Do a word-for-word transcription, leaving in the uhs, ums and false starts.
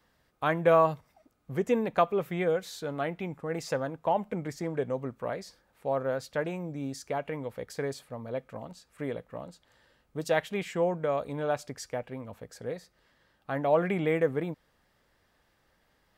And uh, within a couple of years, uh, nineteen twenty-seven, Compton received a Nobel Prize for uh, studying the scattering of X-rays from electrons, free electrons, which actually showed uh, inelastic scattering of X-rays, and already laid a very